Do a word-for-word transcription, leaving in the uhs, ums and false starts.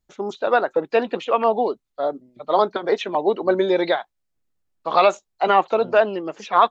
في مستقبلك، فبالتالي انت مش هتبقى موجود. ف- فطالما انت ما بقتش موجود، امال مين اللي رجع؟ فخلاص انا هفترض مم. بقى ان مفيش عقل